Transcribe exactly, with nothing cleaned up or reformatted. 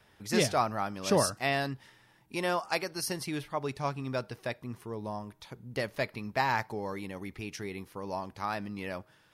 exist yeah, on Romulus. Sure. And, you know, I get the sense he was probably talking about defecting for a long t- defecting back or, you know, repatriating for a long time and, you know,